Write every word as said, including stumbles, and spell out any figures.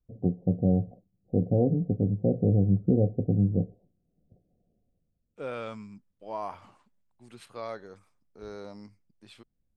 zweitausend, zweitausendzwei, zweitausendvier oder zweitausendsechs? Ähm, boah, gute Frage. Ähm, ich würde